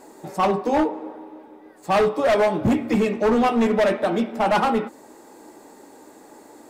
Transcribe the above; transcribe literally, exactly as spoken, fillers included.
ফালতু ফালতু এবং ভিত্তিহীন অনুমান নির্ভর একটা মিথ্যা ডাহা মিথ্যা